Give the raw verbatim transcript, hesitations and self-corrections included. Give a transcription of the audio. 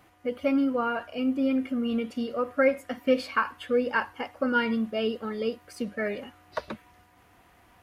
The Keniwa Indian Community operates a fish hatchery at Pequea Mining Bay on Lake Superior.